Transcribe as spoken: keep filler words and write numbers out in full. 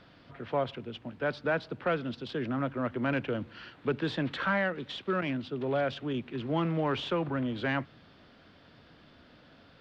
Doctor Foster at this point. That's, that's the president's decision. I'm not going to recommend it to him. But this entire experience of the last week is one more sobering example.